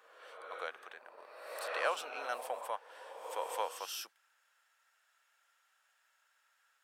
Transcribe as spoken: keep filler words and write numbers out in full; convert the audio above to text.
at gøre det på den her måde. Så det er jo sådan en eller anden form for, for, for, for